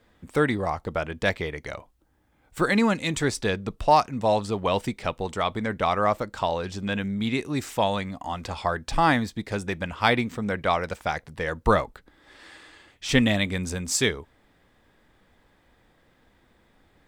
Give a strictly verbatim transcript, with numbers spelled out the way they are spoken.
thirty Rock about a decade ago. For anyone interested, the plot involves a wealthy couple dropping their daughter off at college and then immediately falling onto hard times because they've been hiding from their daughter the fact that they are broke. Shenanigans ensue.